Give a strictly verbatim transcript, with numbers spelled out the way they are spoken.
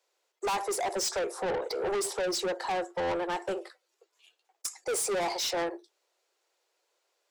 life is ever straightforward. It always throws you a curveball, and I think this year has shown